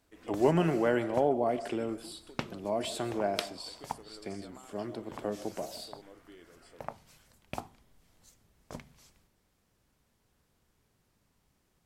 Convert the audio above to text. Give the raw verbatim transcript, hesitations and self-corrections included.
A woman wearing all white clothes and large sunglasses stands in front of a purple bus.